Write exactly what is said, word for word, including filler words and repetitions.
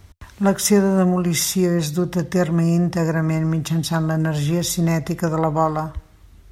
L'acció de demolició és duta a terme íntegrament mitjançant l'energia cinètica de la bola.